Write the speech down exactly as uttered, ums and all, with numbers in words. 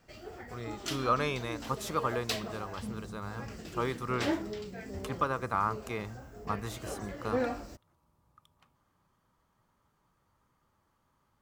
우리 두 연예인의 덫치가 걸려있는 문제라고 말씀드렸잖아요. 저희 둘을 길바닥에 다 앉게 만드시겠습니까?